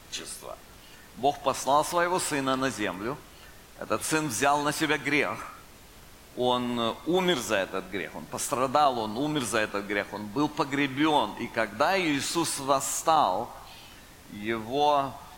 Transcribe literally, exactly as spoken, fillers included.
Бог послал своего Сына на землю. Этот Сын взял на себя грех. Он умер за этот грех. Он пострадал, Он умер за этот грех. Он был погребен. И когда Иисус восстал, Его